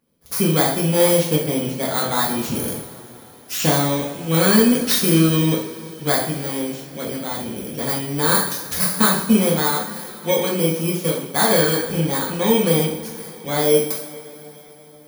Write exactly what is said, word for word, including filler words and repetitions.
to recognize the things that our bodies need. So learn to recognize what your body needs. And I'm not talking about what would make you feel better in that moment, like